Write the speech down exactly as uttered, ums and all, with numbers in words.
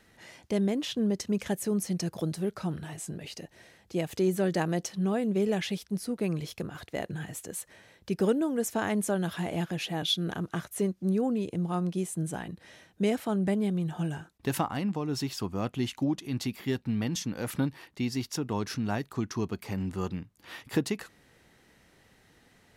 der Menschen mit Migrationshintergrund willkommen heißen möchte. Die AfD soll damit neuen Wählerschichten zugänglich gemacht werden, heißt es. Die Gründung des Vereins soll nach H R-Recherchen am achtzehnten Juni im Raum Gießen sein. Mehr von Benjamin Holler. Der Verein wolle sich so wörtlich gut integrierten Menschen öffnen, die sich zur deutschen Leitkultur bekennen würden. Kritik